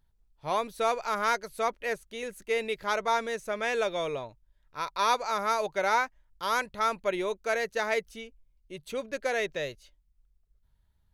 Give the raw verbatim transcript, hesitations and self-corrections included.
हमसभ अहाँक सॉफ्ट स्किल्सकेँ निखारबामे समय लगौलहुँ आ आब अहाँ ओकरा आन ठाम प्रयोग करय चाहैत छी? ई क्षुब्ध करैत अछि।